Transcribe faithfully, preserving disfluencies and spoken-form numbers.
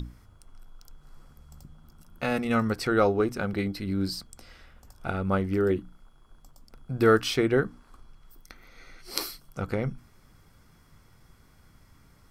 And in our material weight, I'm going to use uh, my V-Ray dirt shader. Okay.